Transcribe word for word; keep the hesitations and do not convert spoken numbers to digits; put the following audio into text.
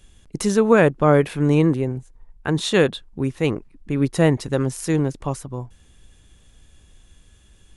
It is a word borrowed from the Indians, and should, we think, be returned to them as soon as possible.